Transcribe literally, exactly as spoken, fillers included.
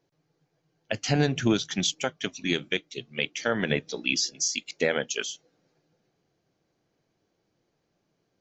A tenant who is constructively evicted may terminate the lease and seek damages.